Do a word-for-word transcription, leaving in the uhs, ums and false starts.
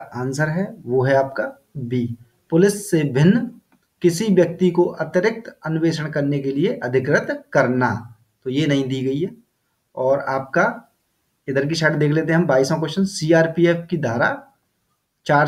Answer है वो है आपका बी। पुलिस से भिन्न किसी व्यक्ति को अतिरिक्त अन्वेषण करने के लिए अधिकृत करना, तो ये नहीं दी गई है। और आपका इधर की साइड देख लेते हैं हम बाईसवां क्वेश्चन, सीआरपीएफ की धारा चार